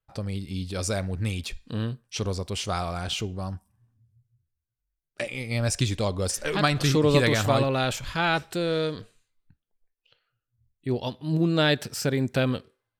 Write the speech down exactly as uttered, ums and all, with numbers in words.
így, így az elmúlt négy mm. sorozatos vállalásukban. Én ez kicsit aggaszt. Hát Mind a sorozatos vállalás, hagy... hát jó, a Moon Knight szerintem